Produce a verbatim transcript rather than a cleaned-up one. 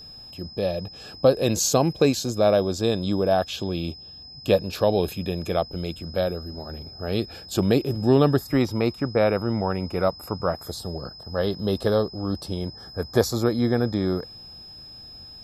your bed. But in some places that I was in, you would actually get in trouble if you didn't get up and make your bed every morning, right? So make, rule number three is make your bed every morning, get up for breakfast and work, right? Make it a routine that this is what you're going to do